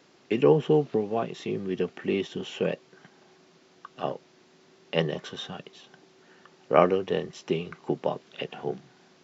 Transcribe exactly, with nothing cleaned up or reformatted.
IT also provides him with A place to sweat out and exercise rather than staying cooped up at home